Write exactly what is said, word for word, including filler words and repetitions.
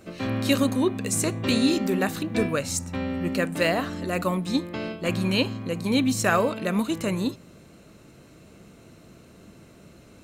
qui regroupe sept pays de l'Afrique de l'Ouest, le Cap-Vert, la Gambie, la Guinée, la Guinée-Bissau, la Mauritanie,